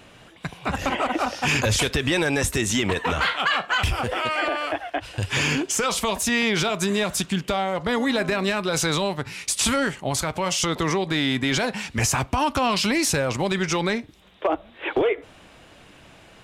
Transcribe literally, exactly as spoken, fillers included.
Est-ce que tu es bien anesthésié maintenant? Serge Fortier, jardinier horticulteur. Ben oui, la dernière de la saison. Si tu veux, on se rapproche toujours des, des gels. Mais ça n'a pas encore gelé, Serge. Bon début de journée. Oui.